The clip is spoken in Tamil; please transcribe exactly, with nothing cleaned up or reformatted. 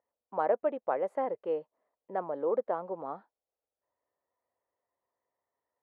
மரப்படி பழசா இருக்கே, நம்ம லோடு தாங்குமா?